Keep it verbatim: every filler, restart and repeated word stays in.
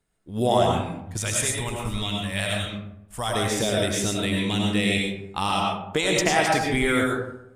One, because I saved one from Monday. I had them Friday, Saturday, Sunday, Monday. Uh, fantastic beer.